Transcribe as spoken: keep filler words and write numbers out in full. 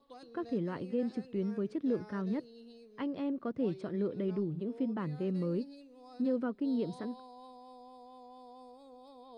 các thể loại game trực tuyến với chất lượng cao nhất. Anh em có thể chọn lựa đầy đủ những phiên bản game mới nhờ vào kinh nghiệm sẵn